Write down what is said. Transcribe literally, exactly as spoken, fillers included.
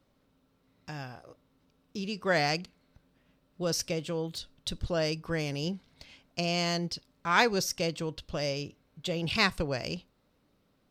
uh, Edie Gregg was scheduled to play Granny, and I was scheduled to play Jane Hathaway.